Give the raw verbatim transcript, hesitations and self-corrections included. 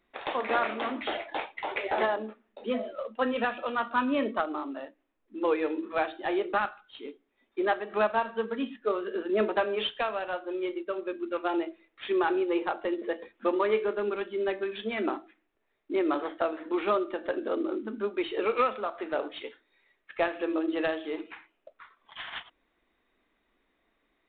ogarnąć ten, więc, ponieważ ona pamięta mamę moją właśnie, a je babcię. I nawet była bardzo blisko z nią, bo tam mieszkała razem, mieli dom wybudowany przy maminej chatence, bo mojego domu rodzinnego już nie ma. Nie ma, został zburzony, ten dom, no, byłby się, rozlatywał się. W każdym bądź razie